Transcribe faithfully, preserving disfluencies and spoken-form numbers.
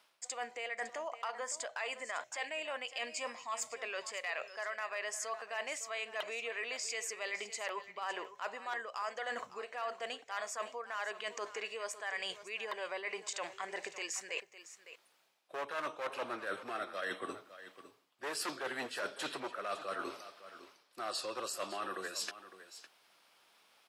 One తేలడంతో August ఐదున చెన్నైలోని MGM హాస్పిటల్లో చేరారు. కరోనా వైరస్ సోకగానే స్వయంగా వీడియో రిలీజ్ చేసి వెల్లడించారు బాలు. అభిమానులు ఆందోళనకు గురి కావద్దని, తాను సంపూర్ణ ఆరోగ్యంతో తిరిగి వస్తారని వీడియోలో వెల్లడించడం అందరికీ తెలిసిందే. కోటాను కోట్ల మంది అభిమాన గాయకుడు, దేశం గర్వించే అత్యుత్తమ కళాకారుడు, నా సోదర సమానుడు ఎస్